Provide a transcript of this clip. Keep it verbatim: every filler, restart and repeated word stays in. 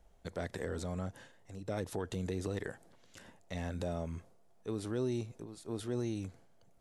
went back to Arizona, and he died fourteen days later. And um, it was really, it was, it was really